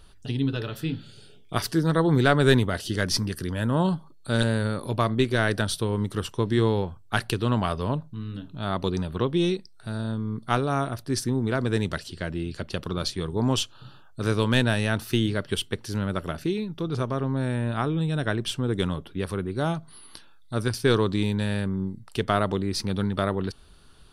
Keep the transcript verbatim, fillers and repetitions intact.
Θα γίνει μεταγραφή. Αυτή την ώρα που μιλάμε δεν υπάρχει κάτι συγκεκριμένο. Ε, ο Παμπίκα ήταν στο μικροσκόπιο αρκετών ομάδων ναι. από την Ευρώπη, ε, αλλά αυτή τη στιγμή που μιλάμε δεν υπάρχει κάτι, κάποια πρόταση, Γιώργο. Όμως, δεδομένα, εάν φύγει κάποιος παίκτης με μεταγραφή, τότε θα πάρουμε άλλον για να καλύψουμε το κενό του. Διαφορετικά, δεν θεωρώ ότι είναι και πάρα πολύ συγκεντρώνει πάρα πολλές